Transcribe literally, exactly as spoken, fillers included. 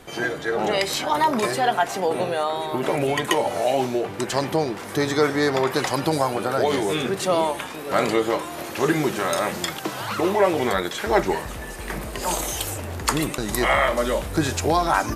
제가, 제가 그래, 시원한 무채랑 같이 먹으면. 이거 딱 먹으니까, 어, 뭐. 그 전통, 돼지갈비에 먹을 땐 전통 광고잖아요. 어, 음. 그렇죠. 나는 그래서 절임무 있잖아. 동그란 거보다 나는 채가 좋아. 음. 이게. 아, 맞아. 그치, 조화가 안